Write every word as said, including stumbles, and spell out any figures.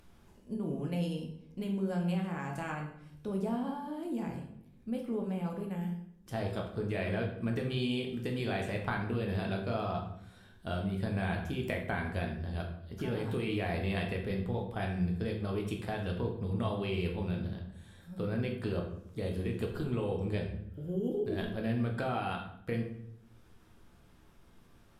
หนูในในเมืองเนี่ยค่ะอาจารย์ตัวใหญ่ใหญ่ไม่กลัวแมวด้วยนะใช่ครับส่วนใหญ่แล้วมันจะมีมันจะมีหลายสายพันธุ์ด้วยนะฮะแล้วก็มีขนาดที่แตกต่างกันนะครับที่เราเห็นตัวใหญ่เนี่ยอาจจะเป็นพวกพันธุ์เรียกนอร์เวจิคัสหรือพวกหนูนอร์เวย์พวกนั้นนะตัวนั้นเนี่ยเกือบใหญ่สุดได้เกือบครึ่งโลเหมือนกันนะเพราะนั้นมันก็เป็น